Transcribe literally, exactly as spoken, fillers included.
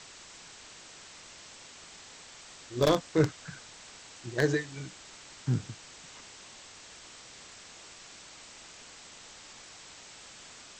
الله! أنتِ عايزة إيه دلوقتي؟